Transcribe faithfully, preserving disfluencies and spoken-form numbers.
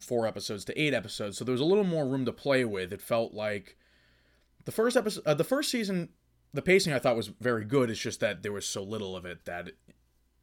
four episodes to eight episodes, so there was a little more room to play with. It felt like the first episode, uh, the first season, the pacing I thought was very good. It's just that there was so little of it that